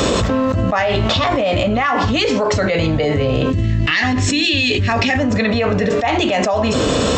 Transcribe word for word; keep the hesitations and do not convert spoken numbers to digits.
by Kevin, and now his rooks are getting busy. I don't see how Kevin's going to be able to defend against all these